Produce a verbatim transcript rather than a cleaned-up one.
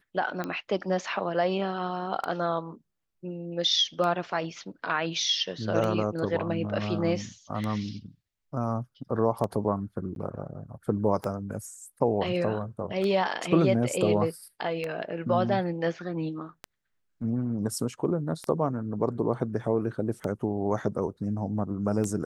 لا، انا محتاج ناس حواليا. انا م- مش بعرف اعيش اعيش لا سوري لا من غير طبعا، ما يبقى في أنا ناس. أنا آه الراحة طبعا في ال- في البعد عن الناس، طبعا ايوه، طبعا طبعا. هي مش كل هي الناس طبعا. اتقالت. ايوه، البعد مم. عن الناس غنيمة. مم. بس مش كل الناس طبعا، إن برضو الواحد بيحاول يخلي في حياته واحد أو اتنين هم الملاذ